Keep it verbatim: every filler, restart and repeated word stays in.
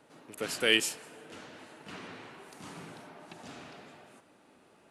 Mutta sitä ei